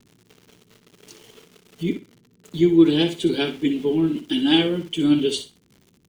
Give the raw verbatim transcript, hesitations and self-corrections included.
You, you would have to have been born an Arab to understand